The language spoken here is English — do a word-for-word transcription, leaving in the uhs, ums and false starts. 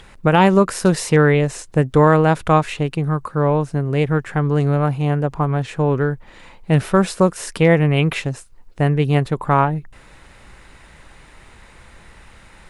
But I looked so serious that Dora left off shaking her curls and laid her trembling little hand upon my shoulder, and first looked scared and anxious, then began to cry.